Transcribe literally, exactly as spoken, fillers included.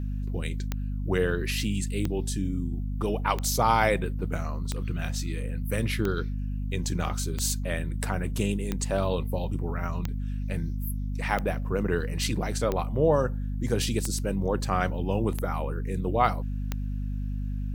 point where she's able to go outside the bounds of Demacia and venture into Noxus and kind of gain intel and follow people around and have that perimeter. And she likes that a lot more because she gets to spend more time alone with Valor in the wild.